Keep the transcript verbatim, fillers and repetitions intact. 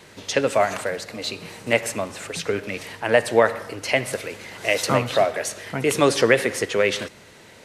to the Foreign Affairs Committee next month for scrutiny, and let's work intensively uh, to make progress. This most horrific situation